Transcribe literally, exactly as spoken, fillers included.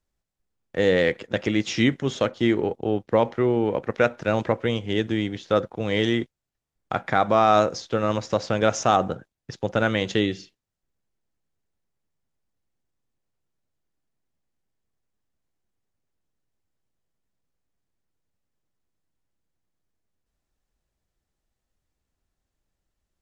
é, daquele tipo, só que o, o próprio, a própria trama, o próprio enredo e misturado com ele acaba se tornando uma situação engraçada, espontaneamente, é isso.